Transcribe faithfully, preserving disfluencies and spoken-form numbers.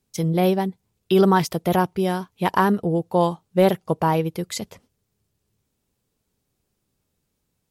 sen leivän, ilmaista terapiaa ja M U K-verkkopäivitykset.